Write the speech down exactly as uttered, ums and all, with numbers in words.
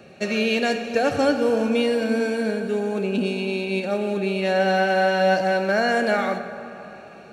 الذين اتخذوا من دونه أولياء ما نعبد